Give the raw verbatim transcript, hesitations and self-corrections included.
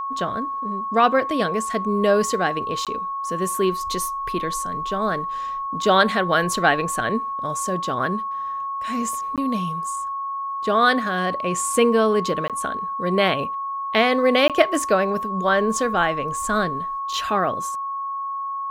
John. Robert, the youngest, had no surviving issue. So this leaves just Peter's son, John. John had one surviving son, also John. Guys, new names. John had a single legitimate son, Rene. And Rene kept this going with one surviving son, Charles.